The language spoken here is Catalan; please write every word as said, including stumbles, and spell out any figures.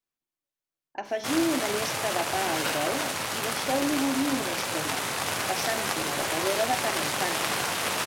Afegiu una llesca de pa al bol i deixeu-lo bullir una estona, passant-hi la batedora de tant en tant.